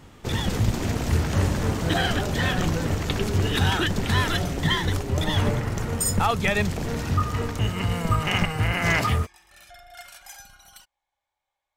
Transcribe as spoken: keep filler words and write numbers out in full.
I'll get him.